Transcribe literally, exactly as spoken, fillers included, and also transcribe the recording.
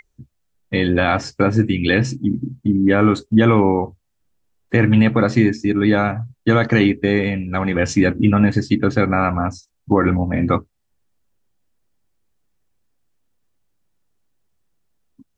en las clases de inglés y, y ya los, ya lo terminé, por así decirlo, ya, ya lo acredité en la universidad y no necesito hacer nada más por el momento.